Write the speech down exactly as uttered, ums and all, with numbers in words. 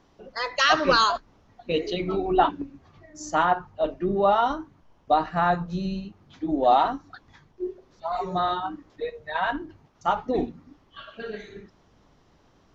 Angka apa, Pak? Oke, cikgu ulang. Sat, dua bahagi dua sama dengan satu.